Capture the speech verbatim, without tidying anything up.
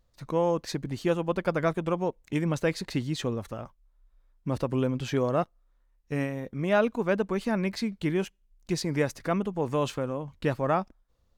της επιτυχίας, οπότε κατά κάποιο τρόπο ήδη μας τα έχεις εξηγήσει όλα αυτά με αυτά που λέμε τόση ώρα. Ε, μία άλλη κουβέντα που έχει ανοίξει κυρίως και συνδυαστικά με το ποδόσφαιρο και αφορά